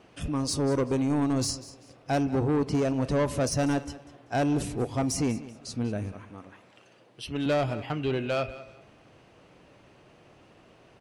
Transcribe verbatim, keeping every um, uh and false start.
منصور بن يونس البهوتي المتوفى سنة ألف وخمسين. بسم الله الرحمن الرحيم. بسم الله، الحمد لله